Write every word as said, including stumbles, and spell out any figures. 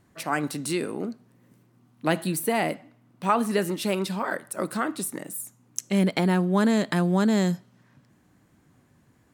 trying to do, like you said, policy doesn't change hearts or consciousness. And and I wanna I wanna